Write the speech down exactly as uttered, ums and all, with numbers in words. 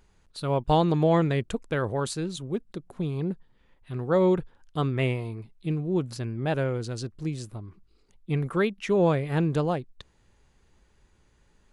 So upon the morn they took their horses with the queen, and rode a-maying in woods and meadows as it pleased them, in great joy and delight.